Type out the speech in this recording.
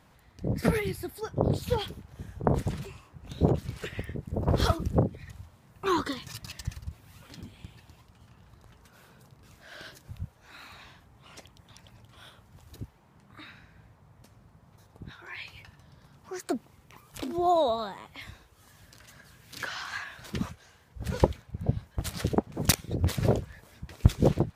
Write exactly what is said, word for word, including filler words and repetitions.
Sorry, it's a flip. Stop. Oh, okay. Alright. Where's the ball at?